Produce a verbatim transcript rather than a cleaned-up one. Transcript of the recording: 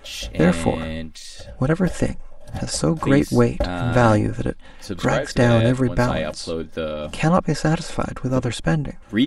Therefore, whatever thing has so great weight and value that it drags down every balance cannot be satisfied with other spending.